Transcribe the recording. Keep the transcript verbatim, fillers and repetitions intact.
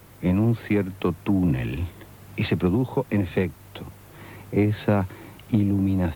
en un cierto túnel y se produjo, en efecto, esa iluminación